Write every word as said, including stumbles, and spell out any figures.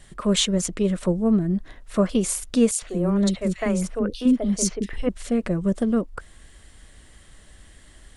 Of course, she was a beautiful woman, for he scarcely honoured her face or even her superb figure with a look.